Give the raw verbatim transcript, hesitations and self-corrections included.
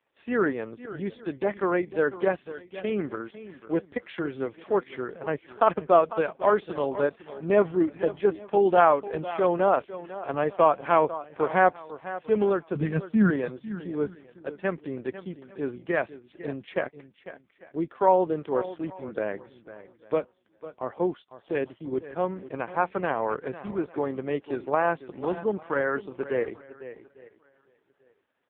Syrians used to decorate their guest chambers with pictures of torture, and I thought about the arsenal that Nevrut had just pulled out and shown us, and I thought how perhaps similar to the Assyrians, he was attempting to keep his guests in check. We crawled into our sleeping bags, but our host said he would come in a half an hour as he was going to make his last Muslim prayers of the day.